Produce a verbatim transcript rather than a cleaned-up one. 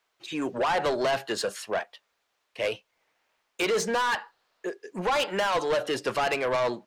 to you why the left is a threat. Okay? It is not... Right now, the left is dividing around